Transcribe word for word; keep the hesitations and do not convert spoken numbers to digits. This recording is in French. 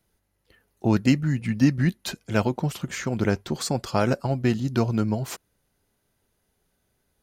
Au début du débute la reconstruction de la tour centrale embellie d'ornements floraux.